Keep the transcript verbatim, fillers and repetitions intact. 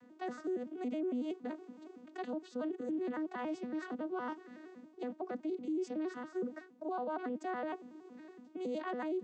แต่คือไม่ได้มีแบบกระทบส่วนอื่นในร่างกายใช่ไหมคะแบบว่ายังปกติดีใช่ไหมคะคือกลัวว่ามันจะแบบมีอะไร